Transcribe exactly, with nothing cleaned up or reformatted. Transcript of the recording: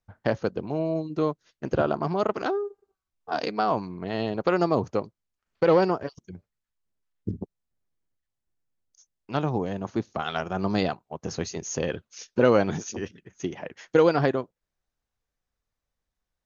jefes de mundo, entrar a la mazmorra, pero ah, ahí más o menos, pero no me gustó. Pero bueno, este, no lo jugué, no fui fan, la verdad no me llamó, te soy sincero. Pero bueno, sí, sí, Jairo. Pero bueno, Jairo,